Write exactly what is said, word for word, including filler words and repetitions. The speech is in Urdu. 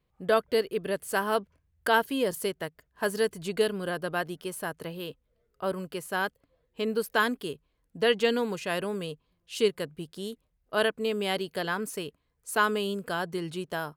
ڈاکٹر عبرت صاحب کافی عرصے تک حضرت جگر مرادآبادی کے ساتھ رہے اور ان کے ساتھ ہندوستان کے درجنوں مشاعروں میں شرکت بھی کی اور اپنے معیاری کلام سے سامعین کا دل جیتا۔